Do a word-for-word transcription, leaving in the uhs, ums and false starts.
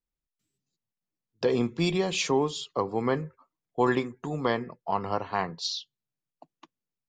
The Imperia shows a woman holding two men on her hands.